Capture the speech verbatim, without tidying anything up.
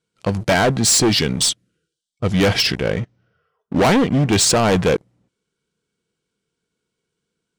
of bad decisions of yesterday, why don't you decide that